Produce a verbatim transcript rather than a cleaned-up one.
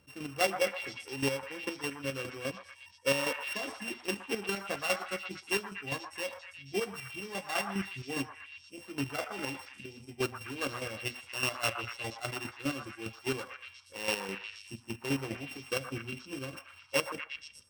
utilizar gadgets. Ele é oito vezes melhor do ano. É, só que ele perdeu essa vaga para a surpresa do ano, que é Godzilla Minus One, um filme japonês do, do Godzilla, né? A gente tem a versão americana do Godzilla, é, que, que fez algum sucesso nos últimos anos. Essa